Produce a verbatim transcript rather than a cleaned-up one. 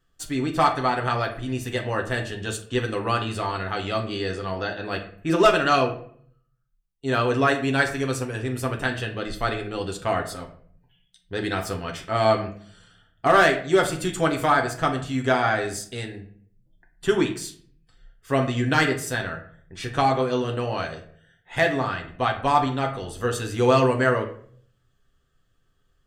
we talked about him, how like he needs to get more attention just given the run he's on and how young he is and all that. And like he's eleven and oh. You know, it'd like be nice to give him some give him some attention, but he's fighting in the middle of this card, so maybe not so much. Um, all right, U F C two twenty-five is coming to you guys in two weeks from the United Center in Chicago, Illinois, headlined by Bobby Knuckles versus Yoel Romero